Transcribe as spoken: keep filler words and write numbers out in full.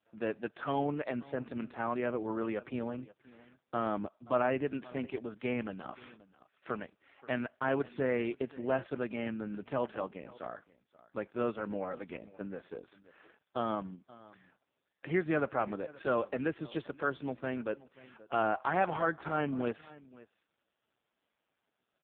the the tone and sentimentality of it were really appealing, um, but I didn't think it was game enough for me. And I would say it's less of a game than the Telltale games are. Like, those are more of a game than this is. Um, here's the other problem with it. So, and this is just a personal thing, but uh, I have a hard time with